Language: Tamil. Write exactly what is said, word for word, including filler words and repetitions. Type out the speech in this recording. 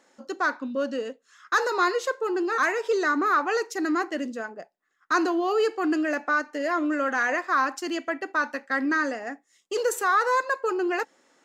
ஒத்து பார்க்கும்போது அந்த மனுஷ பொண்ணுங்க அழகில்லாம அவலட்சணமா தெரிஞ்சாங்க. அந்த ஓவிய பொண்ணுங்களை பார்த்து அவங்களோட அழக ஆச்சரியப்பட்டு பார்த்த கண்ணால இந்த சாதாரண பொண்ணுங்களை